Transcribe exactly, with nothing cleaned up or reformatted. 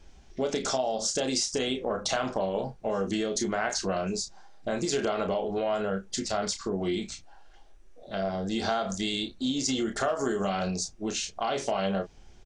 what they call steady state or tempo or V O two max runs, and these are done about one or two times per week. Uh, you have the easy recovery runs, which I find are